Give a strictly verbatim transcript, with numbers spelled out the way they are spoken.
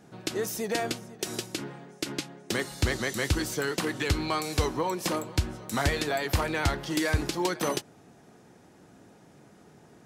You see them? Make, make, make, make we circle them and go round so. My life anarchy and total.